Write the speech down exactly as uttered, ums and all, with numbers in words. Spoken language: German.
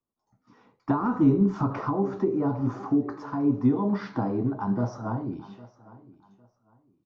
Darin verkaufte er die Vogtei Dirmstein an das Reich.